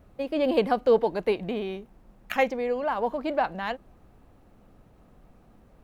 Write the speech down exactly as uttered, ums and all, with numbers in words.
นี่ก็ยังเห็นทำตัวปกติดีใครจะไม่รู้ล่ะว่าเขาคิดแบบนั้น